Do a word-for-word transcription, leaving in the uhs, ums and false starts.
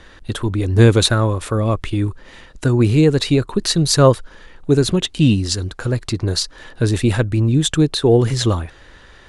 It will be a nervous hour for our Pew, though we hear that he acquits himself with as much ease and collectedness as if he had been used to it all his life.